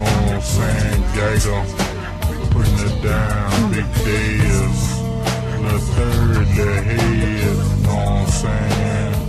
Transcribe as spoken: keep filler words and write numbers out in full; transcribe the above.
know what I'm saying? Jago, putting it down, big days, the third, the head, you know what I'm saying?